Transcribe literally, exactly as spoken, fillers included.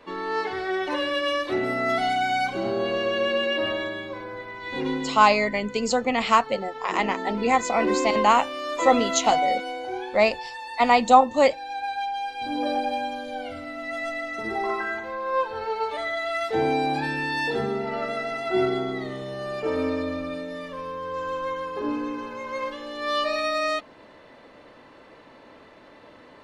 tired, and things are gonna happen, and and, and we have to understand that from each other, right? And I don't put